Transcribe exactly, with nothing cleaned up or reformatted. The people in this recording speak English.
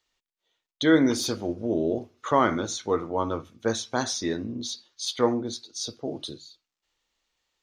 During the civil war, Primus was one of Vespasian's strongest supporters.